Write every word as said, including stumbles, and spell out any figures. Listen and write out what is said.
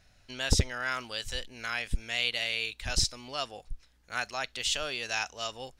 messing around with it, and I've made a custom level. And I'd like to show you that level